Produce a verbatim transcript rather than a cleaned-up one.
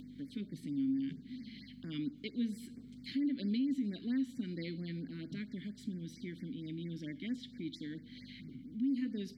for focusing on that. Um, it was kind of amazing that last Sunday when uh, Doctor Huxman was here from E M U as our guest preacher, we had those